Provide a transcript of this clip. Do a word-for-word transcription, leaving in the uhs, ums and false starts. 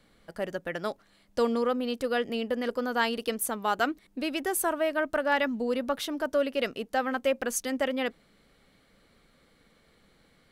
കരുതപ്പെടുന്നു. തൊണ്ണൂറ് മിനിറ്റുകൾ നീണ്ടുനിൽക്കുന്നതായിരിക്കും സംവാദം. വിവിധ സർവേകൾ പ്രകാരം ഭൂരിപക്ഷം കത്തോലിക്കരും ഇത്തവണത്തെ പ്രസിഡന്റ് തെരഞ്ഞെടുപ്പ്